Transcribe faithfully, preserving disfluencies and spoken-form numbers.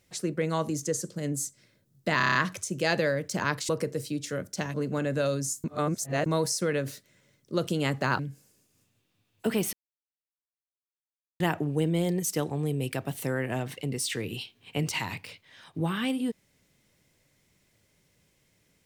actually bring all these disciplines back together to actually look at the future of tech. One of those um, that most sort of looking at that. Okay, so that women still only make up a third of industry in tech. Why do you